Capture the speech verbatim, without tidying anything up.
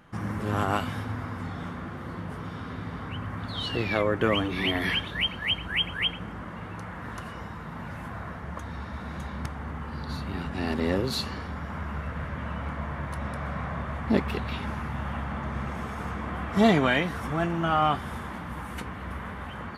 And, uh, see how we're doing here. See how that is. Okay. Anyway, when uh,